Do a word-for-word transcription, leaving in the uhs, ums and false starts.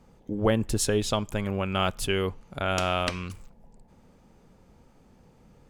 when to say something and when not to. Um,